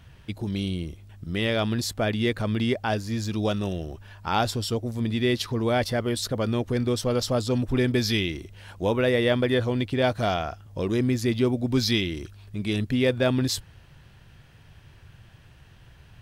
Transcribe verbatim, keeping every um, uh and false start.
ikumi. Meya municipali ye Kamuli Aziz Ruwano asoose okuvumirira ekikolwa ky'abayosika bano okwendoswazaswaza omukulembeze wabula yayambalira tawuni Kiraka olw'emize egy'obugubuzi ng'empi ya dda municipali